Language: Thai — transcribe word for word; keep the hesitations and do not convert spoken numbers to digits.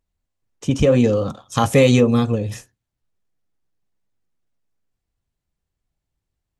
ที่เที่ยวเยอะอะคาเฟ่เยอะมากเลย